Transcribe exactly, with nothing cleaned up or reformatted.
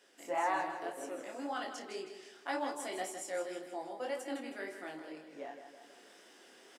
Exactly. That's sort of, and we want it to be, I won't say necessarily informal, but it's going to be very friendly. Yeah.